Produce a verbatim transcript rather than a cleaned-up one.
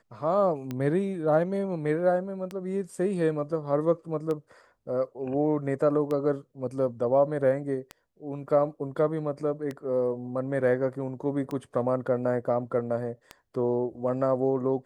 हाँ, मेरी राय में मेरे राय में मतलब ये सही है। मतलब हर वक्त मतलब अ, वो नेता लोग अगर मतलब दबाव में रहेंगे, उनका उनका भी मतलब एक अ, मन में रहेगा कि उनको भी कुछ प्रमाण करना है, काम करना है। तो वरना वो लोग